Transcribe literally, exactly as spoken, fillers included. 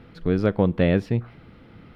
As coisas acontecem